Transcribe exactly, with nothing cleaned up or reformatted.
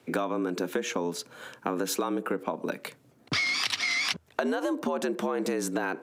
government officials of the Islamic Republic. Another important point is that